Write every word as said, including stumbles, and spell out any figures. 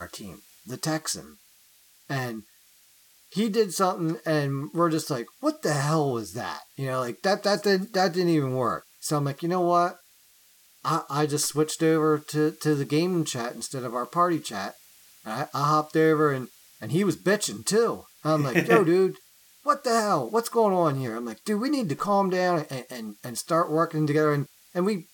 our team, the Texan. And he did something, and we're just like, what the hell was that? You know, like, that that didn't, that didn't even work. So I'm like, you know what? I, I just switched over to, to the gaming chat instead of our party chat. I, I hopped over, and, and he was bitching, too. I'm like, yo, dude, what the hell? What's going on here? I'm like, dude, we need to calm down and, and, and start working together. And, and we